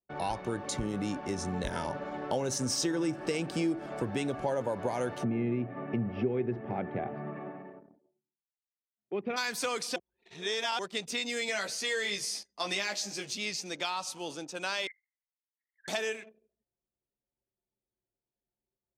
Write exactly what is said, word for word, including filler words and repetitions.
Opportunity is now. I want to sincerely thank you for being a part of our broader community. Enjoy this podcast. Well, tonight I'm so excited. We're continuing in our series on the actions of Jesus in the Gospels, and tonight we're headed